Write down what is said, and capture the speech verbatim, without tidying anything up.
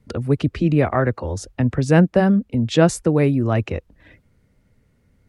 of Wikipedia articles and present them in just the way you like it.